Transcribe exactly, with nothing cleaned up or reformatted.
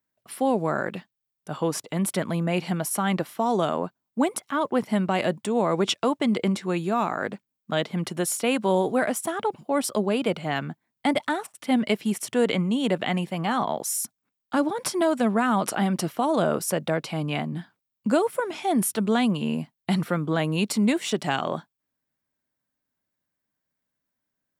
Forward. The host instantly made him a sign to follow, went out with him by a door which opened into a yard, led him to the stable where a saddled horse awaited him, and asked him if he stood in need of anything else. "I want to know the route I am to follow," said D'Artagnan. "Go from hence to Blangy, and from Blangy to Neufchâtel."